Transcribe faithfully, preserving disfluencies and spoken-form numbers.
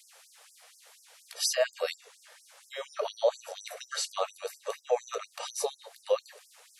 Sadly, we were all only responding with the form of a puzzled look.